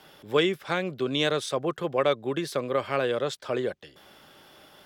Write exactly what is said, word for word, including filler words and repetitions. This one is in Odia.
ୱେଇଫାଙ୍ଗ୍ ଦୁନିଆର ସବୁଠୁ ବଡ଼ ଗୁଡ଼ି ସଂଗ୍ରହାଳୟର ସ୍ଥଳୀ ଅଟେ ।